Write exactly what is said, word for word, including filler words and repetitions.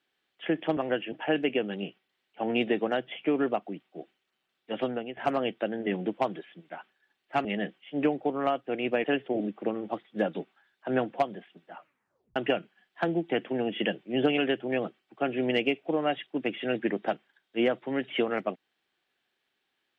칠천만 명 중 팔백여 명이 격리되거나 치료를 받고 있고 여섯 명이 사망했다는 내용도 포함됐습니다. 사망에는 신종 코로나 변이 바이러스 오미크론 확진자도 한 명 포함됐습니다. 한편 한국 대통령실은 윤석열 대통령은 북한 주민에게 코로나 십구 백신을 비롯한 의약품을 지원할 방법